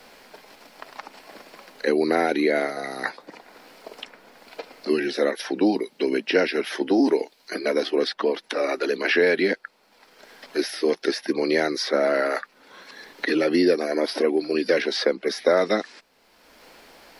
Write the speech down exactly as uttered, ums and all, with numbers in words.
è un'area dove ci sarà il futuro, dove già c'è il futuro, è nata sulla scorta delle macerie. Questo a testimonianza che la vita nella nostra comunità c'è sempre stata